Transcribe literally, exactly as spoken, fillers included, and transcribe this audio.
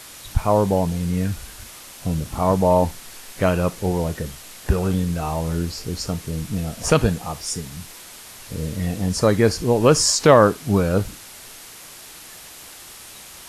Powerball Mania, when the Powerball got up over like a billion dollars or something, you know, something obscene. And, and so I guess, well, let's start with